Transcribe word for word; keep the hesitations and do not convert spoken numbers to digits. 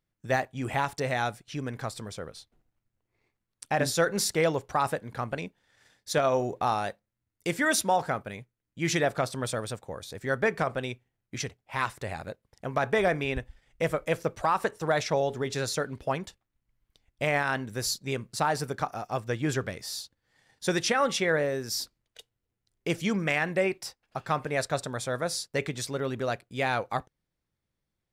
that you have to have human customer service at a certain scale of profit and company. So uh, if you're a small company, you should have customer service, of course. If you're a big company, you should have to have it. And by big, I mean, if, if the profit threshold reaches a certain point and this, the size of the, of the user base. So the challenge here is if you mandate a company has customer service, they could just literally be like, yeah, our